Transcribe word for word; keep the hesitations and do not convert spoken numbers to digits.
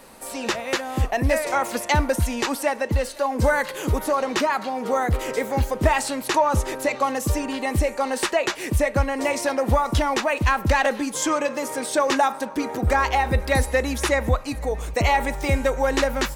And this earth is embassy. Who said that this don't work? Who told him God won't work? If room for passion scores, take on the city, then take on the state. Take on the nation, the world can't wait. I've gotta be true to this and show love to people. Got evidence that each said we're equal. That everything that we're living